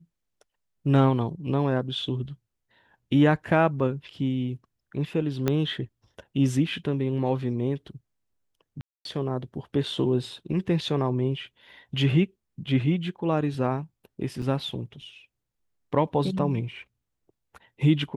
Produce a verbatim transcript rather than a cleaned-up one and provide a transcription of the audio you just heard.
Não, não, não é absurdo. E acaba que, infelizmente, existe também um movimento acionado por pessoas intencionalmente de, ri- de ridicularizar esses assuntos, Sim. propositalmente.